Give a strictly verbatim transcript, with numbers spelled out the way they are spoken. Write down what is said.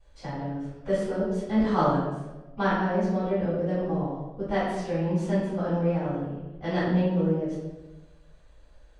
Shadows, the slopes and hollows. My eyes wandered over them all, with that strange sense of unreality, and that mingling of